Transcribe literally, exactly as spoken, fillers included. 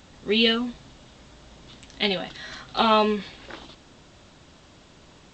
Rio. Anyway, um,